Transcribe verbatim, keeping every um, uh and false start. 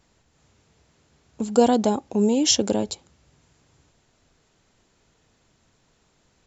в города умеешь играть